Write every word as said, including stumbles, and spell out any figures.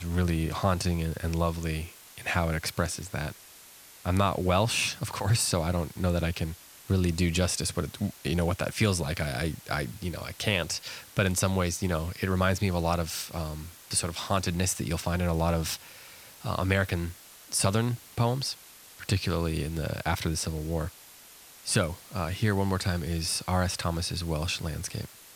really haunting and, and lovely in how it expresses that. I'm not Welsh, of course, so I don't know that I can really do justice what it, you know, what that feels like. I, I, I, you know, I can't. But in some ways, you know, it reminds me of a lot of um, the sort of hauntedness that you'll find in a lot of uh, American Southern poems, particularly in the after the Civil War. So uh, here one more time is R S Thomas's Welsh Landscape.